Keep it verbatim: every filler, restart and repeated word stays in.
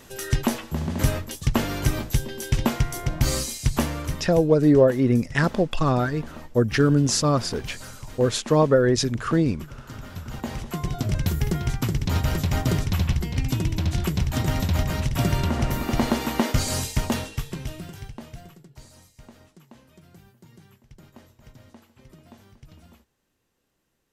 Tell whether you are eating apple pie or German sausage or strawberries and cream.